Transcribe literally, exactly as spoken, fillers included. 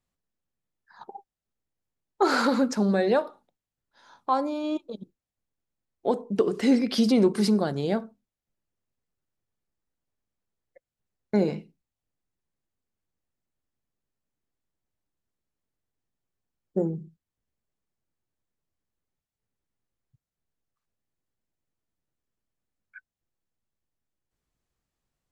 정말요? 아니, 어, 너 되게 기준이 높으신 거 아니에요? 네. 네.